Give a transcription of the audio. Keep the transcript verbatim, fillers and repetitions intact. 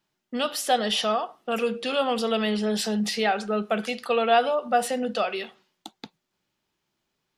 No obstant això, la ruptura amb els elements essencials del Partit Colorado va ser notòria.